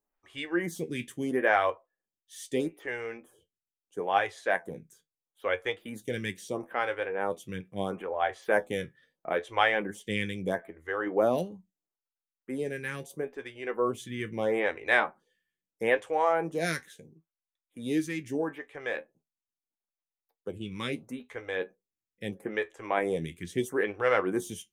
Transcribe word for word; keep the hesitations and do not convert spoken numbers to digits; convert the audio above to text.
he recently tweeted out, stay tuned July second. So I think he's going to make some kind of an announcement on July second. Uh, it's my understanding that could very well be an announcement to the University of Miami. Now, Antoine Jackson, he is a Georgia commit, but he might decommit and commit to Miami because his, and remember, this is